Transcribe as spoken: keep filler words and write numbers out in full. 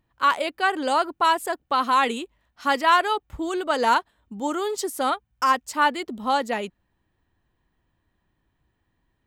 आ एकर लगपासक पहाड़ी हजारो फूलवला बुरुंशसँ आच्छादित भऽ जाइत।